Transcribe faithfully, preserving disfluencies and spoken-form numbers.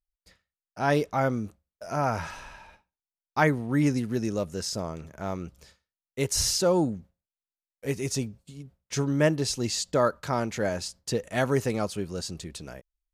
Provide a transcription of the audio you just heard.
I I'm uh I really really love this song. Um, it's so it, it's a tremendously stark contrast to everything else we've listened to tonight.